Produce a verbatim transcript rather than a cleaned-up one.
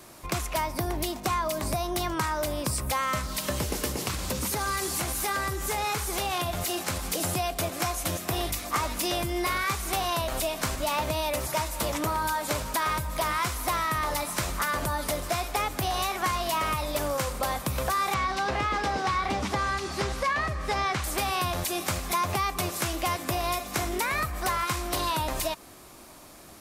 Скажу, Витя уже не малышка. Солнце, солнце светит и слепит глаз листы один на свете. Я верю в сказки, может, показалось, а может, это первая любовь. Пора, лура, лулары, солнце, солнце светит, как апельсинка где-то на планете.